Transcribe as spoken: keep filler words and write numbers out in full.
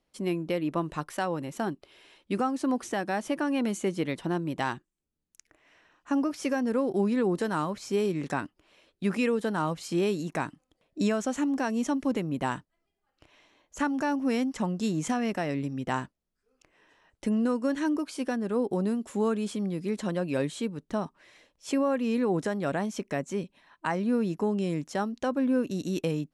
진행될 이번 박사원에선 유광수 목사가 세강의 메시지를 전합니다. 한국 시간으로 오일 오전 아홉 시에 일 강, 육일 오전 아홉 시에 이 강, 이어서 삼 강이 선포됩니다. 삼 강 후엔 정기 이사회가 열립니다. 등록은 한국 시간으로 오는 구월 이십육일 저녁 열 시부터 시월 이일 오전 열한 시까지 알유 이공이일 점 더블유이이에이치